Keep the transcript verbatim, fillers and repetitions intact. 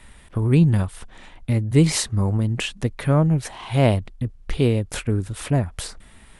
Sure enough, at this moment the colonel's head appeared through the flaps.